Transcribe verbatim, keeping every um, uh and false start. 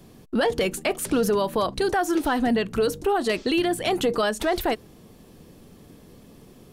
Weltec's exclusive offer, two thousand five hundred crores project, leaders entry cost twenty-five.